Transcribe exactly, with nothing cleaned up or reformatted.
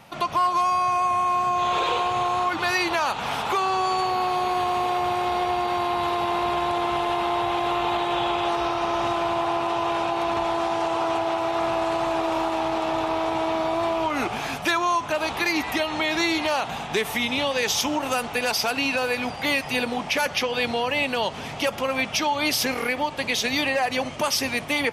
Tocó gol Medina. Gol. De Boca de Cristian Medina. Definió de zurda ante la salida de Luchetti, el muchacho de Moreno, que aprovechó ese rebote que se dio en el área, un pase de Tevez.